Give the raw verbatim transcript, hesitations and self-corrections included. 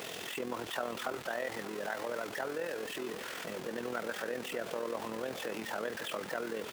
sí hemos echado en falta es el liderazgo del alcalde, es decir, eh, tener una referencia a todos los onubenses y saber que su alcalde